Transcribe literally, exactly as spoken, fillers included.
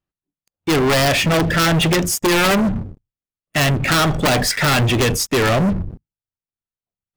irrational conjugates theorem and complex conjugates theorem.